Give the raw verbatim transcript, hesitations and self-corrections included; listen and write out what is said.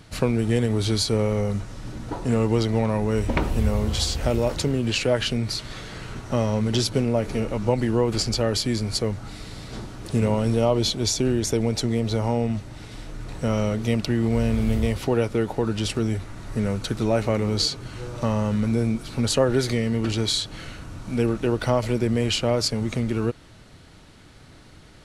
From the beginning, it was just, uh, you know, it wasn't going our way. You know, just had a lot too many distractions. Um, it's just been like a, a bumpy road this entire season. So, you know, and obviously it's serious. They won two games at home. Uh, game three we win, and then game four that third quarter just really, you know, took the life out of us. Um, and then from the start of this game, it was just they were they were confident, they made shots, and we couldn't get a.